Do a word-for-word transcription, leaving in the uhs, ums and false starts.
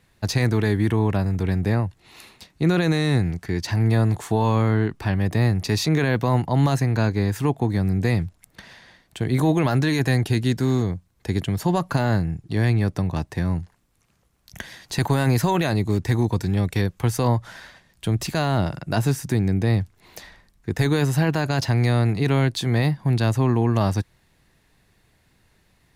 제 노래 위로라는 노래인데요. 이 노래는 그 작년 구월 발매된 제 싱글 앨범 엄마 생각의 수록곡이었는데 좀 이 곡을 만들게 된 계기도 되게 좀 소박한 여행이었던 것 같아요. 제 고향이 서울이 아니고 대구거든요. 이렇게 벌써 좀 티가 났을 수도 있는데 그 대구에서 살다가 작년 일월쯤에 혼자 서울로 올라와서